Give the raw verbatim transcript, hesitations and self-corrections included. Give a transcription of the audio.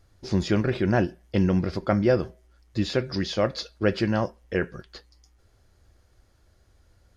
Función regional: el nombre fue cambiado: Desert Resorts Regional Airport.